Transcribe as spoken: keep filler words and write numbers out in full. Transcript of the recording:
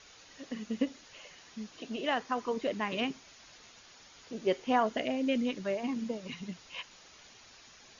Chị nghĩ là sau câu chuyện này ấy, thì Viettel sẽ liên hệ với em để